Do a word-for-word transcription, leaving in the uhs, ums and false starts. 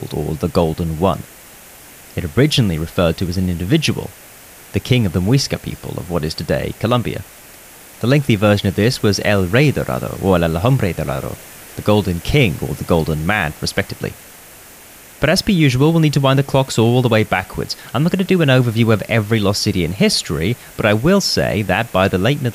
or the Golden One. It originally referred to as an individual, the king of the Muisca people of what is today Colombia. The lengthy version of this was El Rey Dorado or El Hombre Dorado, the Golden King or the Golden Man, respectively. But as per usual, we'll need to wind the clocks all the way backwards. I'm not going to do an overview of every lost city in history, but I will say that by the late Middle